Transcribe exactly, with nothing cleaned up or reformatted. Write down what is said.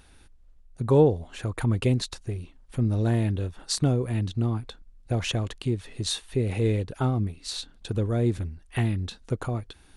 The Gaul shall come against thee from the land of snow and night. Thou shalt give his fair-haired armies to the raven and the kite.